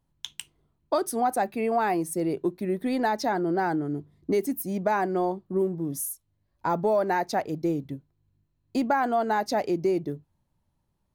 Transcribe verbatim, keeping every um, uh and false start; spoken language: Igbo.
Otu nwatakịrị nwaanyị sere okirikiri na-acha anụnụ anụnụ n'etiti ibe anọ Rhombus abụọ na-acha edo edo. Ibe anọ na-acha edo edo